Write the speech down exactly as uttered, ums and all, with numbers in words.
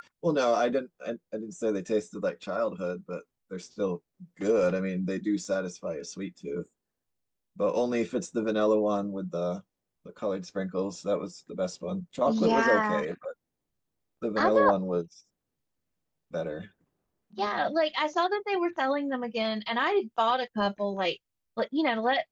Well, no, I didn't. I, I didn't say they tasted like childhood, but they're still good. I mean, they do satisfy a sweet tooth, but only if it's the vanilla one with the the colored sprinkles. That was the best one. Chocolate yeah. was okay, but the vanilla one was better. Yeah, like I saw that they were selling them again, and I bought a couple, like, like you know, to let